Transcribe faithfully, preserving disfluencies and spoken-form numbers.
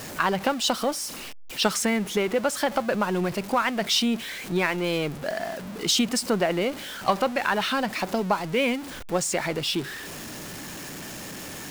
على كم شخص؟ شخصين ثلاثة بس. خلي تطبق معلوماتك، يكون عندك شيء يعني شيء تسند عليه أو طبق على حالك حتى، وبعدين وسع هذا الشيء.